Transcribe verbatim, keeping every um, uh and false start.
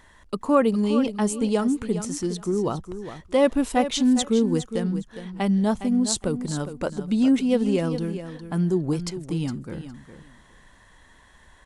Accordingly, as the young princesses grew up, their perfections grew with them, and nothing was spoken of but the beauty of the elder and the wit of the younger.